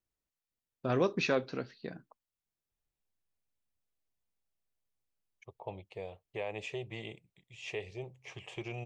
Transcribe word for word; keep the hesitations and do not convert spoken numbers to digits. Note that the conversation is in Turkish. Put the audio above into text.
Berbatmış abi trafik ya. Çok komik ya. Yani şey bir şehrin kültürün